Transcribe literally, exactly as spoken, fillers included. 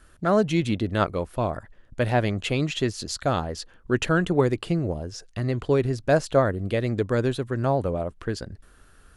Malagigi did not go far, but having changed his disguise, returned to where the king was, and employed his best art in getting the brothers of Rinaldo out of prison.